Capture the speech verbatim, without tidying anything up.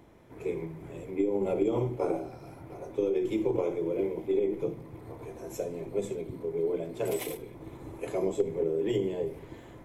que envió un avión para, para todo el equipo para que volemos directo, porque Tanzania no es un equipo que vuela en charter, dejamos el vuelo de línea y